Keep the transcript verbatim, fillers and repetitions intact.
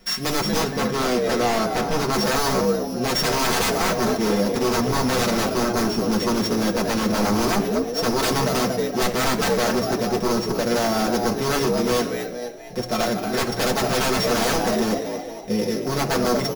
menos fuerte que cada partido que se ha no se va a sacar porque ha tenido una buena relación con sus lesiones en la etapa de la vida. Seguramente la peor etapa de este capítulo de su carrera deportiva y el primer que estará, creo que estará controlado será él, porque eh, uno cuando